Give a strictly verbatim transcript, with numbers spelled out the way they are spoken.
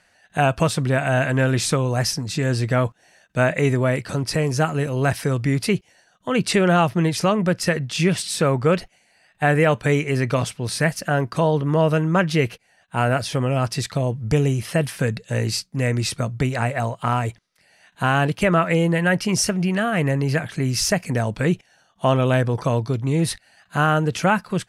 uh, possibly uh, an early Soul Essence years ago. But either way, it contains that little left field beauty. Only two and a half minutes long, but uh, just so good. Uh, the L P is a gospel set and called More Than Magic. And that's from an artist called Billy Thedford. Uh, his name is spelled B I L I. And it came out in nineteen seventy-nine and is actually his second L P on a label called Good News. And the track was